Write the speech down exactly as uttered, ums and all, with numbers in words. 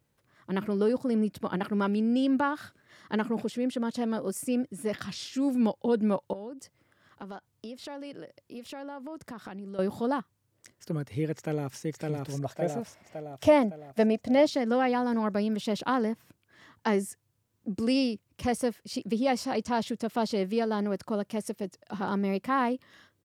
אנחנו לא יכולים לתמוך, אנחנו מאמינים בך, אנחנו חושבים שמה שהם עושים זה חשוב מאוד מאוד, אבל אי אפשר, לי, אי אפשר לעבוד ככה, אני לא יכולה. זאת אומרת, היא רצתה להפסיק, רצתה להפסיק כסף? כן, ומפני שלא היה לנו ארבעים ושש א', אז בלי כסף, והיא הייתה השותפה שהביאה לנו את כל הכסף האמריקאי,